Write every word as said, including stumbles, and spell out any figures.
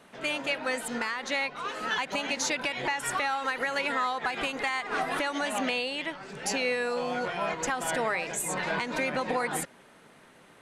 I think it was magic. I think it should get Best Film. I really hope. I think that film was made to tell stories, and Three Billboards